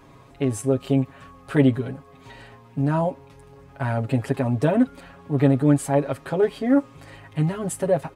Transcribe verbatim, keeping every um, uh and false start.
is looking pretty good. Now uh, we can click on done. We're going to go inside of color here, and now instead of